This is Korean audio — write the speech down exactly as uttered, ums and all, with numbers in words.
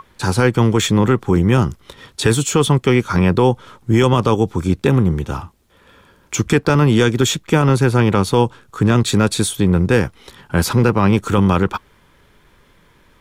자살 경고 신호를 보이면 재수추어 성격이 강해도 위험하다고 보기 때문입니다. 죽겠다는 이야기도 쉽게 하는 세상이라서 그냥 지나칠 수도 있는데 상대방이 그런 말을